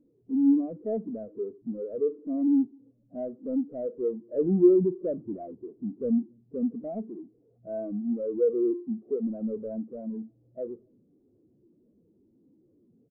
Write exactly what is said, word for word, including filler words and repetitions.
And you know, I've talked about this. You know, other counties have some type of, everywhere to subsidize this in some, some capacity. Um, you know, whether it's equipment, I know Brown County has a